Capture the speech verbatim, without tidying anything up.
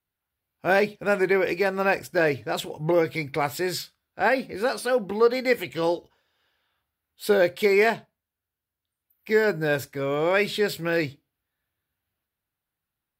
Hey, and then they do it again the next day. That's what working class is. Hey, is that so bloody difficult? Sir Keir? Goodness gracious me.